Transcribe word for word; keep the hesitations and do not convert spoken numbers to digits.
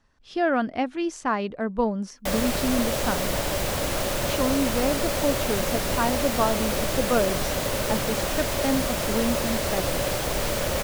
Here on every side are bones bleaching in the sun, showing where the poachers had piled the bodies of the birds as they stripped them of wings and feathers.